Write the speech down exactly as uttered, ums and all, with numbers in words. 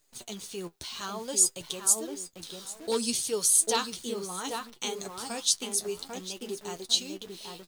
and feel powerless and feel against, powerless them, against them, or you feel stuck you feel in life stuck and in approach life things and with a negative attitude, a negative attitude,